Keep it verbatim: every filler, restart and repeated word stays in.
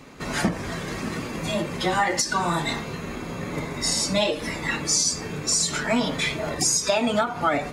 Thank God it's gone. The snake, that was strange. It was standing upright.